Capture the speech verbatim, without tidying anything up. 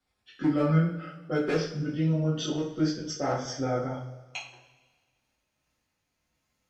Die gelangen bei besten Bedingungen zurück bis ins Basislager.